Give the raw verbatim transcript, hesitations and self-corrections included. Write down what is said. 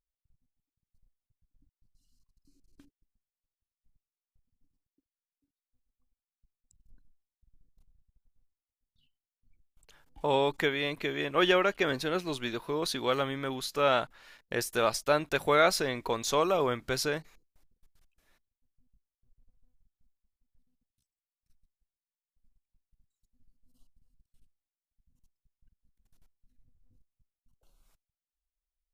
Oh, qué bien, qué bien. Oye, ahora que mencionas los videojuegos, igual a mí me gusta este bastante. ¿Juegas en consola o en P C?